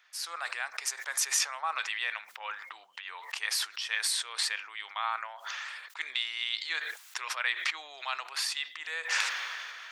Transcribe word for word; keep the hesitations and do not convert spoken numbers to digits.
Suona che anche se pensi che sia un umano ti viene un po' il dubbio che è successo, se è lui umano, quindi io te lo farei più umano possibile,